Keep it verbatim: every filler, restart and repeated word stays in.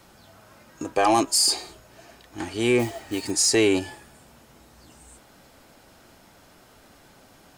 the balance. Now here you can see